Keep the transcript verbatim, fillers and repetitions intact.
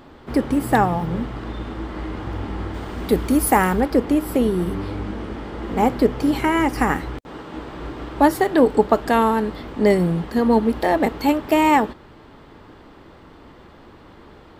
จุดที่สองจุดที่สามและจุดที่สี่และจุดที่ห้าค่ะวัสดุอุปกรณ์หนึ่งเทอร์โมมิเตอร์แบบแท่งแก้ว